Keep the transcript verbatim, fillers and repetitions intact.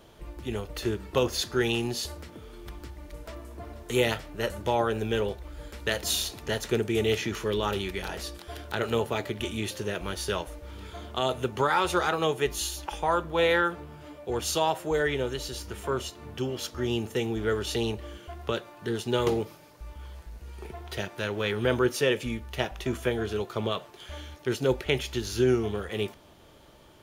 you know, to both screens. Yeah, that bar in the middle, that's that's going to be an issue for a lot of you guys. I don't know if I could get used to that myself. Uh, the browser, I don't know if it's hardware or software. You know, this is the first dual screen thing we've ever seen, but there's no, tap that away. Remember, it said if you tap two fingers it'll come up. There's no pinch to zoom or anything.